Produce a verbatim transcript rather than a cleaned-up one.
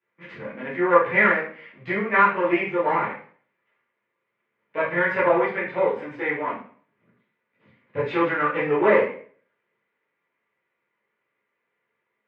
to them. And if you're a parent, do not believe the lie that parents have always been told since day one, that children are in the way.